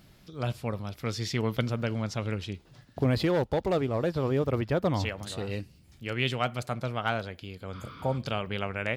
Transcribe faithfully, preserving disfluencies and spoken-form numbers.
les formes, però sí, sí, ho he pensat de començar a fer-ho així. Coneixíeu el poble Vilablareix? L'havíeu trepitjat o no? Sí, home, clar. Sí. Jo havia jugat bastantes vegades aquí contra, contra el Vilablareix.